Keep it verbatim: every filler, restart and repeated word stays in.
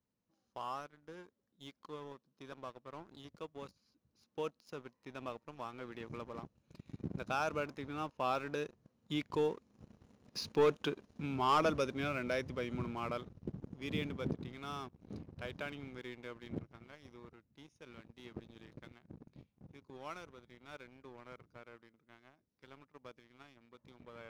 ஃபார்டு Eeco பற்றி தான் பார்க்க போகிறோம். ஈக்கோ போஸ் ஸ்போர்ட்ஸை பற்றி தான் பார்க்க போகிறோம். வாங்க வீடியோக்குள்ளே போகலாம். இந்த கார் பார்த்துக்கிட்டிங்கன்னா ஃபார்டு ஈக்கோ ஸ்போர்ட் மாடல் பார்த்துட்டிங்கன்னா ரெண்டாயிரத்தி பதிமூணு மாடல். வேரியண்ட் பார்த்துட்டிங்கன்னா டைட்டானியம் வேரியண்ட் அப்படின்னு இருக்காங்க. இது ஒரு டீசல் வண்டி அப்படின்னு சொல்லியிருக்காங்க. இதுக்கு ஓனர் பார்த்துட்டிங்கன்னா ரெண்டு ஓனர் இருக்கார் அப்படின்னு இருக்காங்க. கிலோமீட்டர் பார்த்துட்டிங்கன்னா எண்பத்தி ஒன்பதாயிரம்